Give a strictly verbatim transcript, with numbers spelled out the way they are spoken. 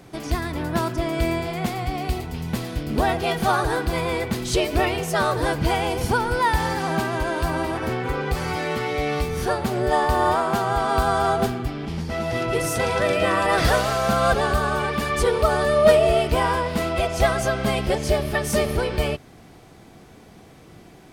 Working for her man, she brings home her pay for love, for love. You say we gotta hold on to what we got. It doesn't make a difference if we make